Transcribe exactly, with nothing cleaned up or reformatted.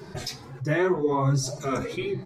There was a heap